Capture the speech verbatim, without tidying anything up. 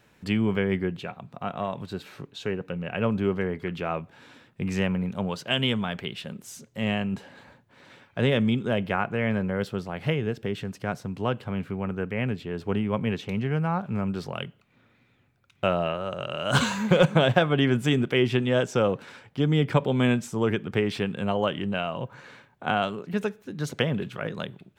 do a very good job. I, I'll just straight up admit, I don't do a very good job examining almost any of my patients. And I think immediately I got there and the nurse was like, hey, this patient's got some blood coming through one of the bandages. What do you want me to change it or not? And I'm just like, uh, I haven't even seen the patient yet. So give me a couple minutes to look at the patient and I'll let you know. Uh, because like just a bandage, right? Like